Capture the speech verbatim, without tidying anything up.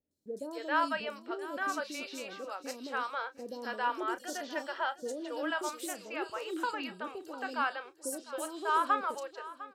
यदा वयं भग्नावशेषेषु अगच्छाम तदा मार्गदर्शकः चोळवंशस्य वैभवयुतं भूतकालं सोत्साहम् अवोचत्।